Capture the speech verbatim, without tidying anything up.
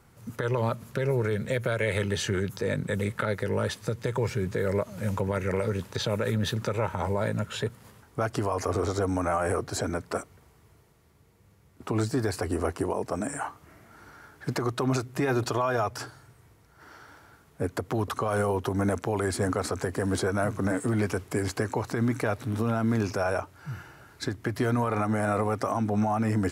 pelurin epärehellisyyteen, eli kaikenlaista tekosyytä, jolla, jonka varjolla yritti saada ihmisiltä rahaa lainaksi. Väkivaltaisuus semmoinen aiheutti sen, että tuli itsestäkin väkivaltainen. Ja sitten kun tuommoiset tietyt rajat, että putkaan joutuminen poliisien kanssa tekemiseen, näin kun ne ylitettiin, niin sitten ei kohti mikään tuntunut enää miltään. Ja sitten piti jo nuorena miehenä ruveta ampumaan ihmisiä.